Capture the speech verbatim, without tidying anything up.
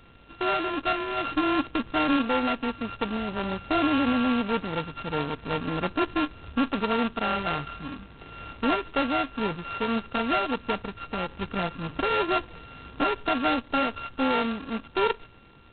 Рядом, конечно, специально был написан, чтобы мы его не ссорили, но мы не будем разочаровывать Владимира Путина, мы поговорим про Аллаха. И он сказал следующее, он сказал, вот я прочитаю прекрасную фразу, он сказал так, что